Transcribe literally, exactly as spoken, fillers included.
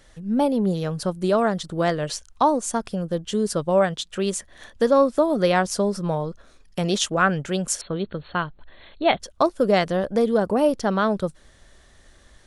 Many millions of the orange dwellers, all sucking the juice of orange trees, that although they are so small, and each one drinks so little sap, yet altogether they do a great amount of